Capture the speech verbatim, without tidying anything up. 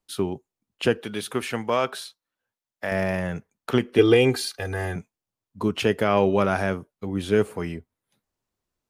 So check the description box and click the links, and then go check out what I have reserved for you.